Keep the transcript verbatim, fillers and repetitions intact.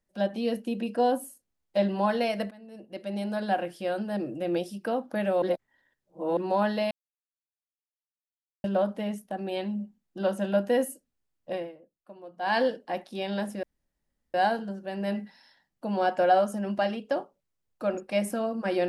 Platillos típicos, el mole, depende, dependiendo de la región de, de México, pero le- o mole, elotes también. Los elotes, eh, como tal, aquí en la ciudad los venden como atorados en un palito con queso, mayonesa.